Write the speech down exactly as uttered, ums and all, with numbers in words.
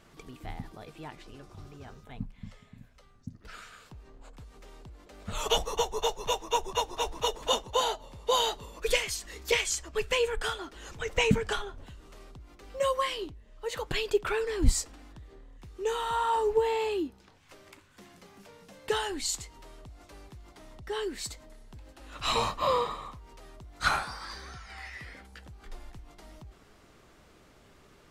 to be fair. Like, if you actually look on the um thing. Yes, yes, my favourite colour, my favourite colour. No way, I just got painted Chronos. No way. Ghost, Ghost.